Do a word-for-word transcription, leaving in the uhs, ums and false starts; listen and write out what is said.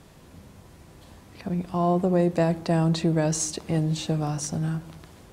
Coming all the way back down to rest in Shavasana.